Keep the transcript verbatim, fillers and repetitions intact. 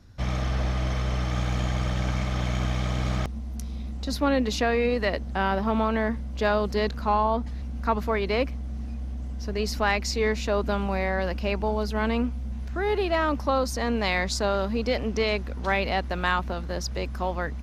Just wanted to show you that uh, the homeowner, Joe, did call, call before you dig. So these flags here show them where the cable was running. Pretty down close in there, so he didn't dig right at the mouth of this big culvert.